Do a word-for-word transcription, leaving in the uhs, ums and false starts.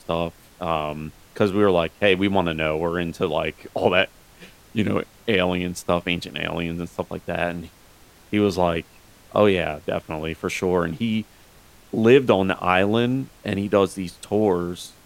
stuff, um, because we were like, hey, we want to know. We're into like all that, you know, alien stuff, ancient aliens and stuff like that. And he was like, oh yeah, definitely, for sure. And he lived on the island, and he does these tours